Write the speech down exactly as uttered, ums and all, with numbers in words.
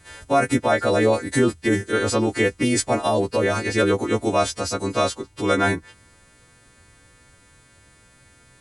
parkkipaikalla jo kyltti, jossa luki, että piispan auto, ja, ja siellä joku, joku vastassa, kun taas kun tulee näihin